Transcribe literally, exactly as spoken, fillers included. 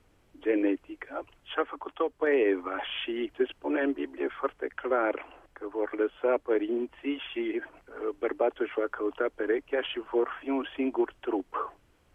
genetica. Și-a făcut-o pe Eva și se spune în Biblie foarte clar că vor lăsa părinții și bărbatul își va căuta perechea și vor fi un singur trup.